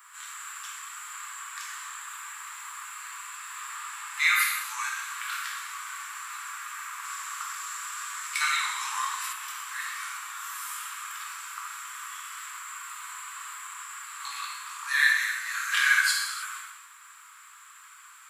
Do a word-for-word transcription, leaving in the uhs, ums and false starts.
Beautiful wood. Cutting a little rock. There you go. Yeah, that's good.